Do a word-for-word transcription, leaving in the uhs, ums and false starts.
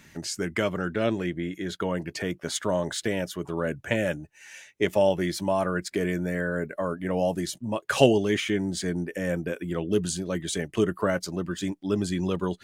that Governor Dunleavy is going to take the strong stance with the red pen if all these moderates get in there and are, you know, all these coalitions and, and, uh, you know, libs, like you're saying, plutocrats and limousine, limousine liberals,